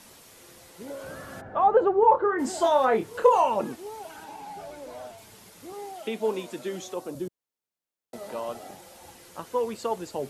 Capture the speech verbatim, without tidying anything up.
Oh, there's a walker inside! Come on! People need to do stuff and do... Oh, God. I thought we solved this whole